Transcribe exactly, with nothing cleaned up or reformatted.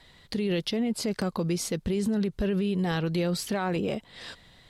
Tri rečenice kako bi se priznali prvi narodi Australije.